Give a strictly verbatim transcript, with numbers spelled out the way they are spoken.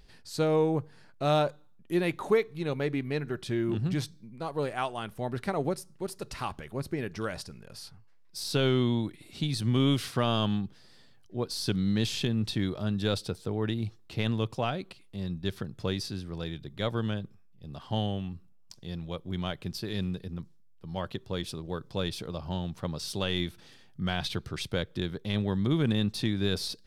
So uh, in a quick, you know, maybe minute or two, mm-hmm. just not really outline form, but kind of what's what's the topic? What's being addressed in this? So he's moved from what submission to unjust authority can look like in different places related to government, in the home, in what we might consider in, in the, the marketplace or the workplace or the home from a slave master perspective. And we're moving into this